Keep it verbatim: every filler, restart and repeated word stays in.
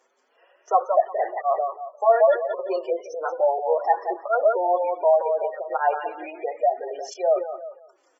From September, foreigners living in Singapore will have to first go before they can fly to reach their families here.